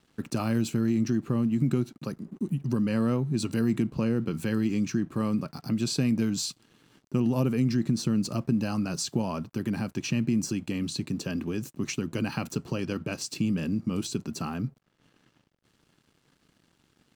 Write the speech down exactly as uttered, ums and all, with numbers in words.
Eric Dyer's very injury prone. You can go to, like, Romero is a very good player, but very injury prone. Like, I'm just saying there's there are a lot of injury concerns up and down that squad. They're going to have the Champions League games to contend with, which they're going to have to play their best team in most of the time.